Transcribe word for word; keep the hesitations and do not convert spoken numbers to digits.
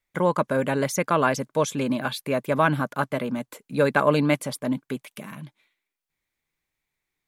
ruokapöydälle sekalaiset posliiniastiat ja vanhat aterimet, joita olin metsästänyt pitkään.